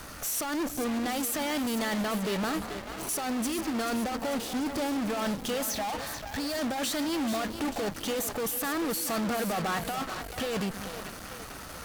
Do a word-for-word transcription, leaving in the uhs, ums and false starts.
सन् उन्नाइस सय निनानब्बेमा Sanjeev नन्दको hit and run case र प्रियदर्शनी मट्टुको केसको सानो सन्दर्भबाट प्रेरित